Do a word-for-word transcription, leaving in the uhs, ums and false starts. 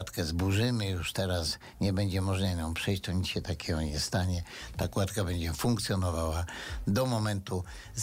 Kładkę zburzymy, już teraz nie będzie można nią przejść, to nic się takiego nie stanie. Ta kładka będzie funkcjonowała do momentu